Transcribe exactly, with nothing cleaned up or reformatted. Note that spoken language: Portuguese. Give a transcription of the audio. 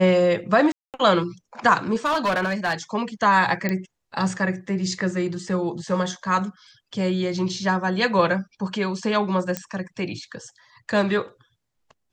É, vai me falando. Tá, me fala agora, na verdade, como que tá a cari- as características aí do seu, do seu machucado, que aí a gente já avalia agora, porque eu sei algumas dessas características. Câmbio.